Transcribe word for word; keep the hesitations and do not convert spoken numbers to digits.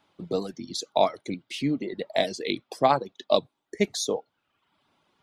abilities are computed as a product of pixel.